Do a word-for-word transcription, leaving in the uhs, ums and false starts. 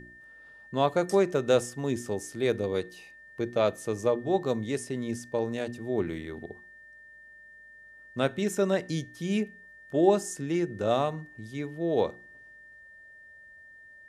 Ну а какой тогда смысл следовать, пытаться за Богом, если не исполнять волю Его? Написано идти по следам Его.